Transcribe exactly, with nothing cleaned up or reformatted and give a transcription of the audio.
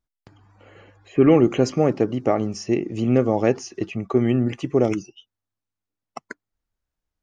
Selon le classement établi par l'Insee, Villeneuve-en-Retz est une commune multipolarisée.